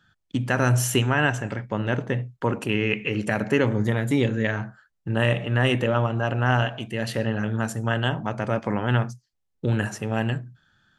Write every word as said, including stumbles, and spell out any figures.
y tardan semanas en responderte, porque el cartero funciona así, o sea, nadie, nadie te va a mandar nada y te va a llegar en la misma semana, va a tardar por lo menos una semana.